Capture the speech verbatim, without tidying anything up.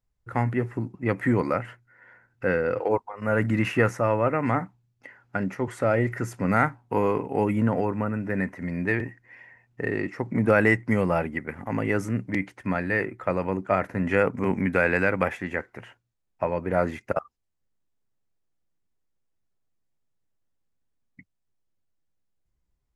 kamp yapıl yapıyorlar. Ee, ormanlara giriş yasağı var ama hani çok sahil kısmına o, o yine ormanın denetiminde e, çok müdahale etmiyorlar gibi. Ama yazın büyük ihtimalle kalabalık artınca bu müdahaleler başlayacaktır. Hava birazcık daha.